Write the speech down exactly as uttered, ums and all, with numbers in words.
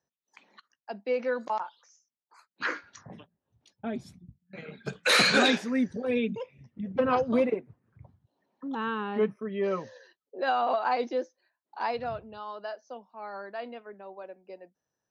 A bigger box. Nice. Nicely played. You've been outwitted. Nah. Good for you. No, I just, I don't know. That's so hard. I never know what I'm going to